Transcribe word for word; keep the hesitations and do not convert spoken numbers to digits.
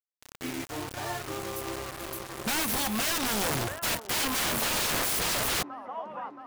Novo Melo.